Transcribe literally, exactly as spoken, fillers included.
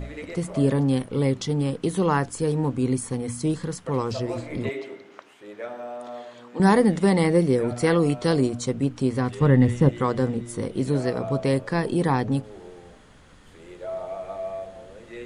testiranje, lečenje, izolacija i mobilisanje svih raspoloživih ljudi. U naredne dve nedelje u celoj Italiji će biti zatvorene sve prodavnice, izuzev apoteka i radnji